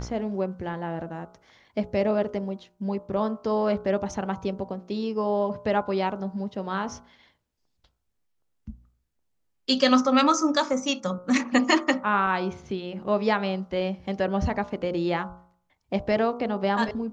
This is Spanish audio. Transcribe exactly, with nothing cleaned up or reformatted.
ser un buen plan, la verdad. Espero verte muy, muy pronto, espero pasar más tiempo contigo, espero apoyarnos mucho más. Y que nos tomemos un cafecito. Ay, sí, obviamente, en tu hermosa cafetería. Espero que nos veamos muy